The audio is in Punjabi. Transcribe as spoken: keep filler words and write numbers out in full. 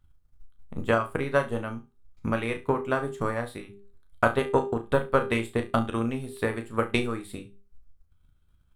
ਜਾਫ਼ਰੀ ਦਾ ਜਨਮ ਮਲੇਰਕੋਟਲਾ ਵਿੱਚ ਹੋਇਆ ਸੀ ਅਤੇ ਉਹ ਉੱਤਰ ਪ੍ਰਦੇਸ਼ ਦੇ ਅੰਦਰੂਨੀ ਹਿੱਸੇ ਵਿੱਚ ਵੱਡੀ ਹੋਈ ਸੀ।